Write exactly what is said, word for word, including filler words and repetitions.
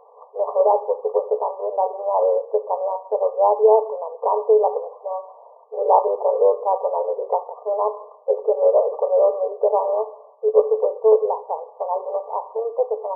Mejorar, por supuesto, también la línea de cercanías ferroviarias en Alicante, la conexión del AVE con Lorca, con Almería y Cartagena, el corredor, el corredor mediterráneo y, por supuesto, las, son algunos asuntos que son